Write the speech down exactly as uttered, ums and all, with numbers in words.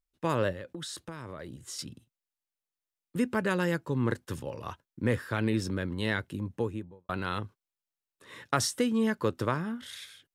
Palé, uspávající. Vypadala jako mrtvola, mechanismem nějakým pohybovaná. A stejně jako tvář